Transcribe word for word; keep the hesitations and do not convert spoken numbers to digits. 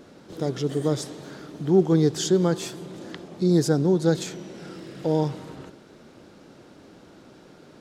Tak, żeby was długo nie trzymać i nie zanudzać, o